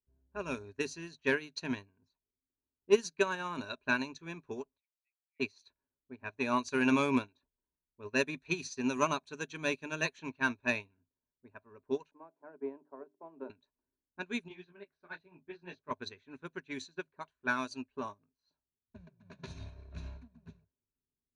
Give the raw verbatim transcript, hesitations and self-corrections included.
Hello, this is Jerry Timmins. Is Guyana planning to import paste? We have the answer in a moment. Will there be peace in the run-up to the Jamaican election campaign? We have a report from our Caribbean correspondent. And we've news of an exciting business proposition for producers of cut flowers and plants.